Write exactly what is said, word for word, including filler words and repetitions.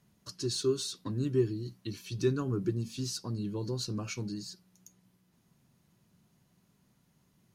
À Tartessos, en Ibérie, il fit d'énormes bénéfices en y vendant sa marchandise.